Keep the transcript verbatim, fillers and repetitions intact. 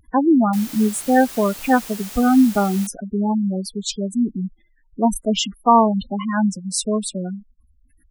Everyone is therefore careful to burn the bones of the animals which he has eaten, lest they should fall into the hands of a sorcerer.